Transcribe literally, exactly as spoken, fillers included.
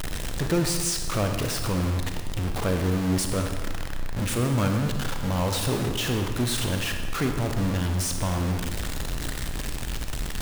"The ghosts!" cried Gascoigne in a quavering whisper, and for a moment Miles felt the chill of goose-flesh creep up and down his spine.